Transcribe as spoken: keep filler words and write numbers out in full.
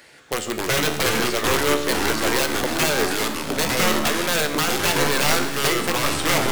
Consultores de Desarrollo Empresarial Compadres. Néstor, hay una demanda general de información.